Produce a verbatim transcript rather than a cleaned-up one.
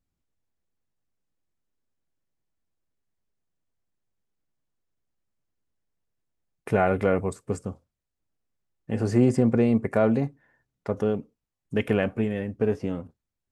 Claro, claro, por supuesto. Eso sí, siempre impecable. Trato de, de que la primera impresión